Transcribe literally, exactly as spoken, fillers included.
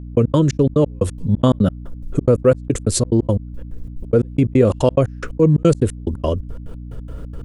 for none shall know of Mana, who hath rested for so long, whether he be a harsh or merciful God.